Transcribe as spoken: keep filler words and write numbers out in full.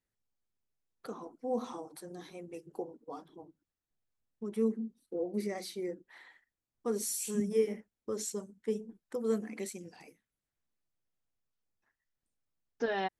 搞不好真的还没过完哦，我就活不下去了，或者失业，或者生病，都不知道哪个先来。对